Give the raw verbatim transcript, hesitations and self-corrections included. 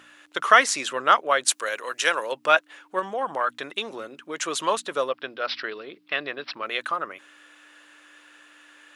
The crises were not widespread or general, but were more marked in England, which was most developed industrially and in its money economy.